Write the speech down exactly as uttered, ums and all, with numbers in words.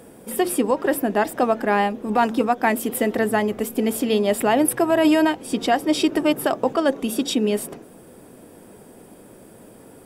Со всего Краснодарского края. В банке вакансий Центра занятости населения Славянского района сейчас насчитывается около тысячи мест.